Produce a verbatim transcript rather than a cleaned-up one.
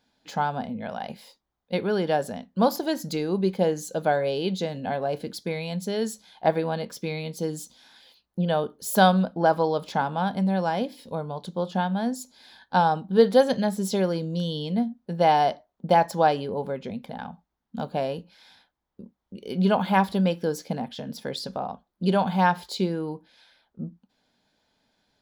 trauma in your life. It really doesn't. Most of us do because of our age and our life experiences. Everyone experiences, you know, some level of trauma in their life or multiple traumas. Um, but it doesn't necessarily mean that that's why you overdrink now. Okay. You don't have to make those connections, first of all. You don't have to